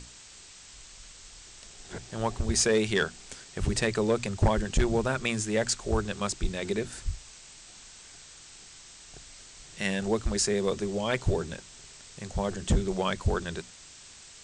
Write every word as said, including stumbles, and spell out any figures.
And what can we say here? If we take a look in quadrant two, well, that means the x-coordinate must be negative. And what can we say about the y-coordinate? In quadrant two, the y-coordinate